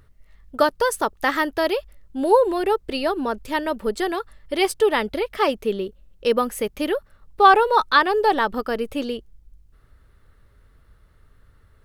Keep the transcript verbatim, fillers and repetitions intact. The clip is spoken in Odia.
ଗତ ସପ୍ତାହାନ୍ତରେ, ମୁଁ ମୋର ପ୍ରିୟ ମଧ୍ୟାହ୍ନ ଭୋଜନ ରେଷ୍ଟୁରାଣ୍ଟରେ ଖାଇଥିଲି ଏବଂ ସେଥିରୁ ପରମ ଆନନ୍ଦ ଲାଭ କରିଥିଲି।